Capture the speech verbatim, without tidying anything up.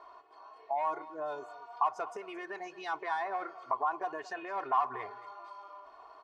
और आप सबसे निवेदन है कि यहाँ पे आए और भगवान का दर्शन लें और लाभ लें।